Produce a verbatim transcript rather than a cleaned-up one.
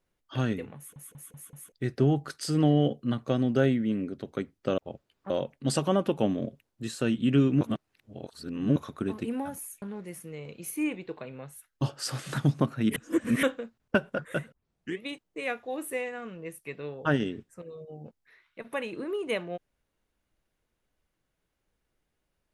行ってはい。ます。そうそうそうそう。え、洞窟の中のダイビングとか行ったら、あ、あ、もう魚とかも実際いるもんな、ものが隠れあ、てきたり。います。あのですね、伊勢海老とかいます。あ、そんなものがいるんですね。エビって夜行性なんですけど、はい。その、やっぱり海でも